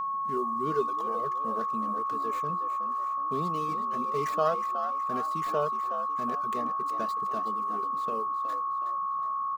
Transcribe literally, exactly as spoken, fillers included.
You're root of the chord. We're working in right position. We need an A sharp and a C sharp, and again, it's best to double the root. So